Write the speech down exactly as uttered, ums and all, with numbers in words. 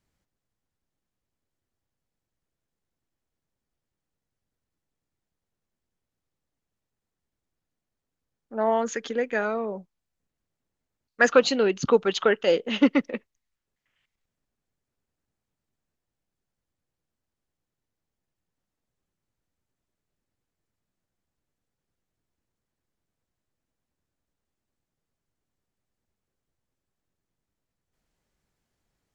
Nossa, que legal. Mas continue, desculpa, eu te cortei.